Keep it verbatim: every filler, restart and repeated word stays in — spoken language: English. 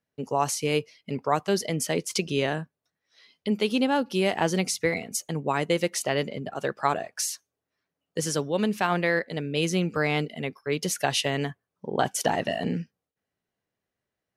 Glossier and brought those insights to Ghia, and thinking about Ghia as an experience and why they've extended into other products. This is a woman founder, an amazing brand, and a great discussion. Let's dive in.